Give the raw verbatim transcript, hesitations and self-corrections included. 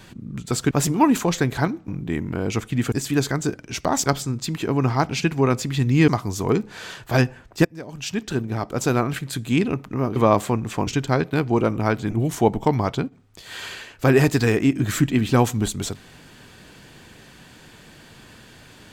Das, was ich mir immer noch nicht vorstellen kann, dem äh, Geoff Keighley, ist, wie das Ganze Spaß gab. Es einen ziemlich irgendwo einen harten Schnitt, wo er dann ziemlich eine Nähe machen soll, weil die hatten ja auch einen Schnitt drin gehabt, als er dann anfing zu gehen und war von, von Schnitt halt, ne, wo er dann halt den Ruf vorbekommen hatte, weil er hätte da ja eh, gefühlt ewig laufen müssen, bis er